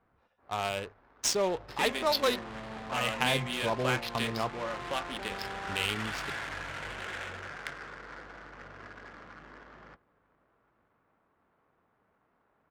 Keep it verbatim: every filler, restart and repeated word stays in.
Uh, so I felt like I uh, had trouble coming up with floppy disk names.